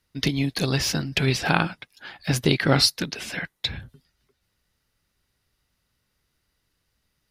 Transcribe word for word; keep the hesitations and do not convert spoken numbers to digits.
He continued to listen to his heart as they crossed the desert.